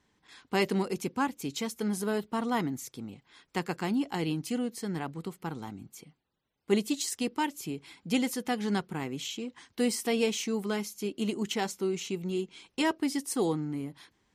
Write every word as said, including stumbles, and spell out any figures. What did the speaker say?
Поэтому эти партии часто называют парламентскими, так как они ориентируются на работу в парламенте. Политические партии делятся также на правящие, то есть стоящие у власти или участвующие в ней, и оппозиционные,